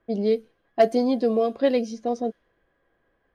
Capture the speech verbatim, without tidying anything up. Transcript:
pilier atteignit de moins près l'existence intellectuelle.